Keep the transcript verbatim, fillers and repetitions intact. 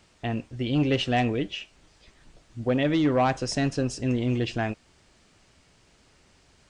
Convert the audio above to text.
and the English language, whenever you write a sentence in the English language,